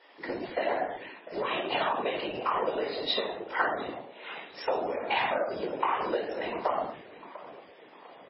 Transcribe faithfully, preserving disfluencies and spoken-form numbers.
consider right now making our relationship permanent. So wherever you are listening from,